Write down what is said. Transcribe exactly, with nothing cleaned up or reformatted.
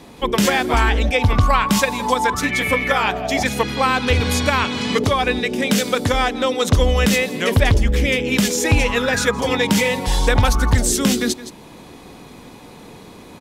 The rabbi and gave him props, said he was a teacher from God. Jesus replied, made him stop. Regarding the kingdom of God, no one's going in. Nope. In fact, you can't even see it unless you're born again. That must have consumed his